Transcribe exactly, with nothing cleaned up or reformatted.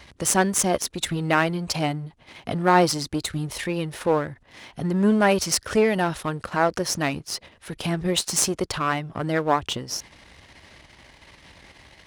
The sun sets between nine and ten, and rises between three and four, and the moonlight is clear enough on cloudless nights for campers to see the time on their watches.